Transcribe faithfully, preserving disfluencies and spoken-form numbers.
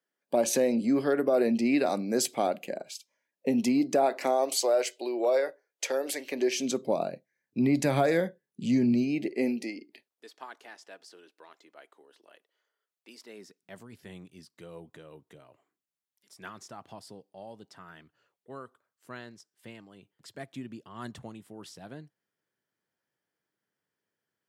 by saying you heard about Indeed on this podcast. Indeed.com slash Blue Wire. Terms and conditions apply. Need to hire? You need Indeed. This podcast episode is brought to you by Coors Light. These days, everything is go, go, go. It's nonstop hustle all the time. Work, friends, family. Expect you to be on twenty-four seven?